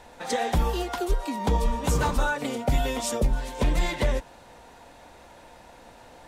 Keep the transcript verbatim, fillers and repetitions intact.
Tell you, Mister Money, killing show.